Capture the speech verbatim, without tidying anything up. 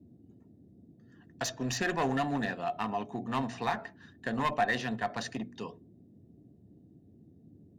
Es conserva una moneda amb el cognom Flac que no apareix en cap escriptor.